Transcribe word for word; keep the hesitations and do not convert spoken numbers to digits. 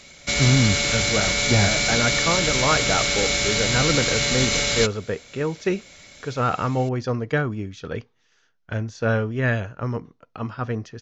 mm. as well. Yeah, uh, and I kind of like that, but there's an element of me that feels a bit guilty because I'm always on the go usually, and so yeah, I'm I'm having to